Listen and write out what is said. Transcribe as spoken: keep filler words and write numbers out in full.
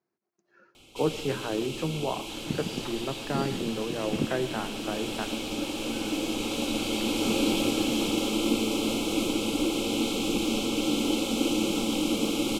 嗰次喺中華吉士笠街見到有雞蛋仔㗎。